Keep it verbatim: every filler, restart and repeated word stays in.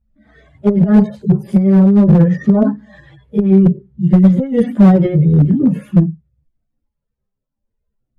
Evden çıkıp senin onunla görüşme yüzde yüz fayda ediyor, biliyor musun?